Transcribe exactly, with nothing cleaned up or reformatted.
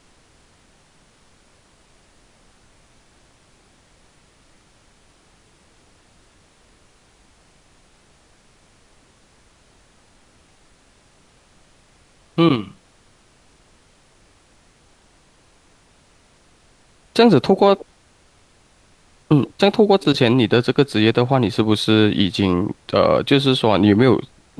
嗯，这样子透过嗯，这样透过之前你的这个职业的话，你是不是已经呃，就是说你有没有